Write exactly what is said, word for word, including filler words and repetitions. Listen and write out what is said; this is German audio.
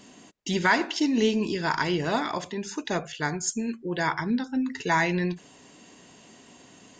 Die Weibchen legen ihre Eier auf den Futterpflanzen oder anderen kleinen